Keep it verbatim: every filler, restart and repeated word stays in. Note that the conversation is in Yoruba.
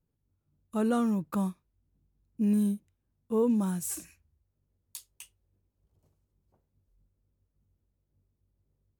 Ọlọ́run kan ni ó máa sìn.